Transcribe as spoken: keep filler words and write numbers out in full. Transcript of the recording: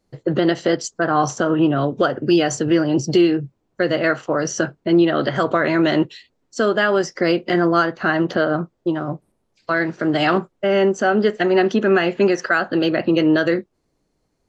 the benefits, but also, you know, what we as civilians do for the Air Force and, you know, to help our airmen. So that was great and a lot of time to, you know, learn from them. And so I'm just, I mean, I'm keeping my fingers crossed that maybe I can get another